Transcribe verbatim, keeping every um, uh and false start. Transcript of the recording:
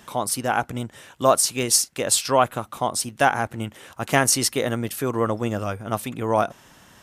Can't see that happening. Like to get, get a striker. Can't see that happening. I can see us getting a midfielder and a winger though, and I think you're right.